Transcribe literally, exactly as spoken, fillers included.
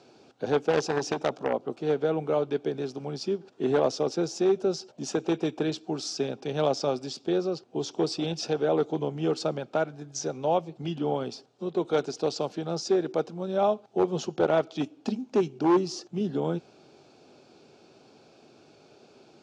refere-se à receita própria, o que revela um grau de dependência do município em relação às receitas de setenta e três por cento. Em relação às despesas, os quocientes revelam economia orçamentária de dezenove milhões. No tocante à situação financeira e patrimonial, houve um superávit de trinta e dois milhões.